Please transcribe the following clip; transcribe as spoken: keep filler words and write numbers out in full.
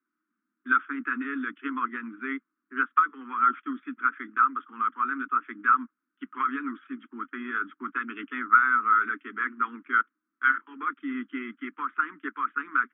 le fentanyl, le crime organisé. J'espère qu'on va rajouter aussi le trafic d'armes, parce qu'on a un problème de trafic d'armes qui proviennent aussi du côté euh, du côté américain vers euh, le Québec. Donc, euh, un combat qui, qui, qui est pas simple, qui est pas simple,